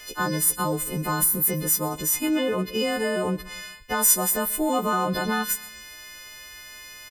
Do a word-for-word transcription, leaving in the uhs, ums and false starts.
alles auf, im wahrsten Sinn des Wortes, Himmel und Erde und das, was davor war und danach